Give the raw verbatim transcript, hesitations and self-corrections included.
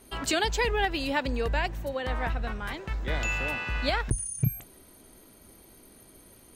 Do you want to trade whatever you have in your bag for whatever I have in mine? Yeah, sure. Yeah.